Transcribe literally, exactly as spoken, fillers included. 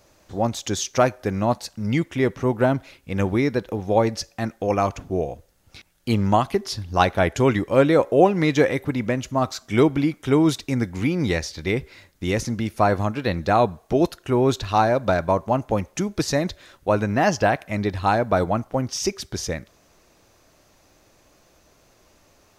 wants to strike the North's nuclear program in a way that avoids an all-out war. In markets, like I told you earlier, all major equity benchmarks globally closed in the green yesterday. The S and P five hundred and Dow both closed higher by about one point two percent, while the Nasdaq ended higher by one point six percent.